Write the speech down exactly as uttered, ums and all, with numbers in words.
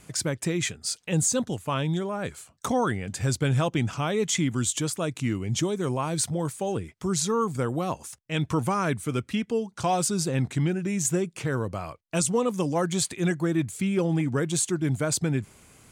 expectations, and simplifying your life. Corient has been helping high achievers just like you enjoy their lives more fully, preserve their wealth, and provide for the people, causes, and communities they care about. As one of the largest integrated fee-only registered investment